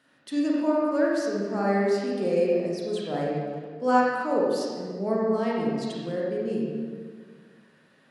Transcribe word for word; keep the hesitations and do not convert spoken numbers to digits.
To the poor clerks and criers he gave, as was right, black coats and warm linings to wear beneath.